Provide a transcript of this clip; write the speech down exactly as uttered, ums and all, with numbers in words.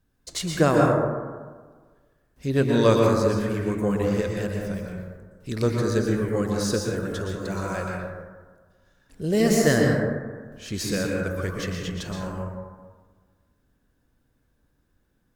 to go. He didn't look as if he were going to hit anything. He looked as if he were going to sit there until he died. Listen, she said with a quick change in tone.